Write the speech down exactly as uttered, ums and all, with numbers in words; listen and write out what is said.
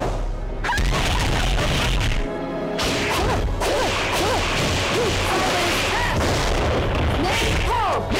Name pull!